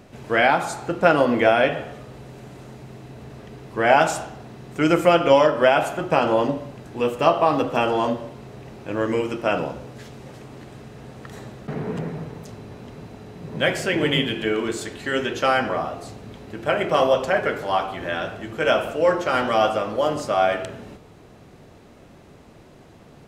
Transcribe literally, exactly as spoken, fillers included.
grasp the pendulum guide, grasp through the front door, grasp the pendulum, lift up on the pendulum, and remove the pendulum. Next thing we need to do is secure the chime rods. Depending upon what type of clock you have, you could have four chime rods on one side